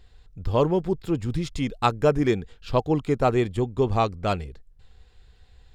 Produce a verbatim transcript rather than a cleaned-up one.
ধর্মপুত্র যুধিষ্ঠির আজ্ঞা দিলেন সকলকে তাদের যজ্ঞভাগ দানের